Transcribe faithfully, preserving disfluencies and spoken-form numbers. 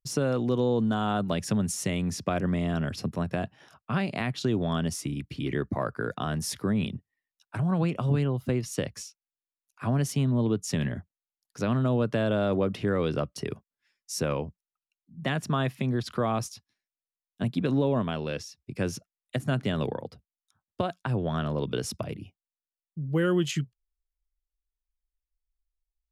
just a little nod, like someone's saying Spider-Man or something like that. I actually want to see Peter Parker on screen. I don't want to wait all the way till Phase six. I want to see him a little bit sooner because I want to know what that uh, webbed hero is up to. So that's my fingers crossed. And I keep it lower on my list because it's not the end of the world. But I want a little bit of Spidey. Where would you